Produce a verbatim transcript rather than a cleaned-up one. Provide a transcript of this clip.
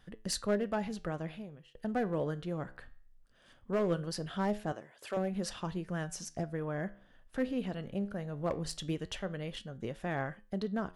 escorted by his brother Hamish and by Roland Yorke. Roland was in high feather, throwing his haughty glances everywhere, for he had an inkling of what was to be the termination of the affair, and did not